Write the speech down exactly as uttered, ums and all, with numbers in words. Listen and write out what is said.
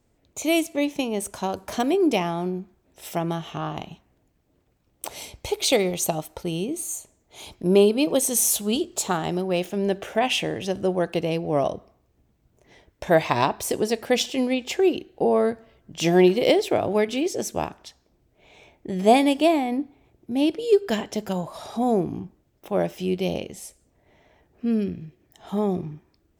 Today's briefing is called Coming Down from a High. Picture yourself, please. Maybe it was a sweet time away from the pressures of the workaday world. Perhaps it was a Christian retreat or journey to Israel where Jesus walked. Then again, maybe you got to go home for a few days. Hmm, home.